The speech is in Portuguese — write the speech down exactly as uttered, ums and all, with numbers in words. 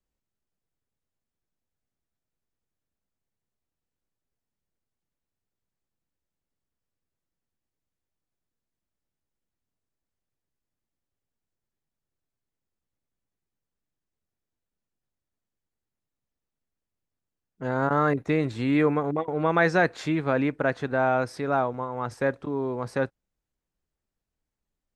Ah, entendi. Uma, uma, uma mais ativa ali para te dar, sei lá, uma, uma certo, uma certa.